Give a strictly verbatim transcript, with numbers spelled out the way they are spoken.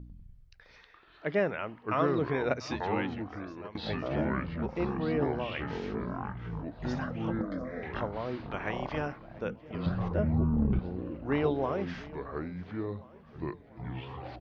Again, I'm, I'm looking at that situation, Chris, and I'm thinking, well, in real life, is that not polite behaviour that you're after? Real life? Behaviour that you're after?